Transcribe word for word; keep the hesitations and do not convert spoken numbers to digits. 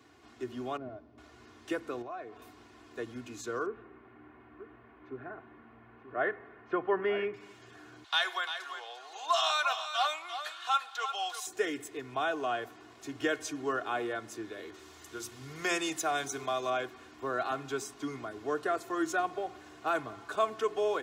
if you want to get the life that you deserve to have, right? So for me, I went through a lot of uncomfortable states in my life to get to where I am today. There's many times in my life where I'm just doing my workouts, for example. I'm uncomfortable.